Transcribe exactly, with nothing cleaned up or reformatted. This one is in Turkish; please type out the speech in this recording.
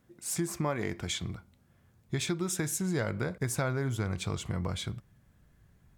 Sis Maria'ya taşındı. Yaşadığı sessiz yerde eserler üzerine çalışmaya başladı.